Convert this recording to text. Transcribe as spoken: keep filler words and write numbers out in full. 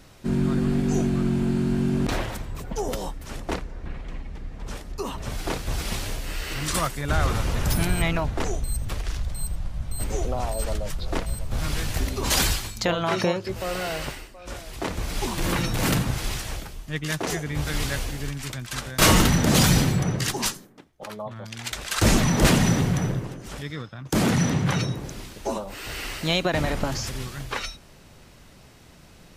उनको अकेला है उधर से। हम्म आई नो। ना आएगा लक्ष्य। चल ना के एक लेफ्ट के ग्रीन पे, लेफ्ट के ग्रीन की फेंसिंग पे। ये क्या बता? यहीं पर है मेरे पास।